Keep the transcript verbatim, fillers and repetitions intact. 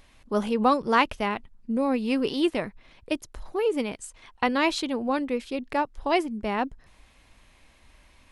Well, he won't like that, nor you either. It's poisonous, and I shouldn't wonder if you'd got poisoned, Bab.